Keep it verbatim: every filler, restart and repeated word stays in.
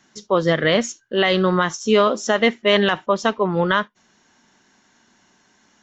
disposa res, la inhumació s'ha de fer en la fossa comuna